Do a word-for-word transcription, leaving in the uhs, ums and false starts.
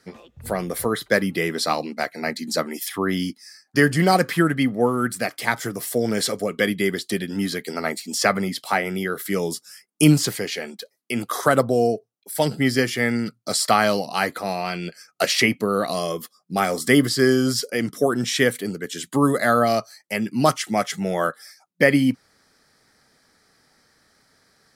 from the first Betty Davis album back in nineteen seventy-three. There do not appear to be words that capture the fullness of what Betty Davis did in music in the nineteen seventies. Pioneer feels insufficient. Incredible funk musician, a style icon, a shaper of Miles Davis's important shift in the Bitches Brew era, and much, much more. Betty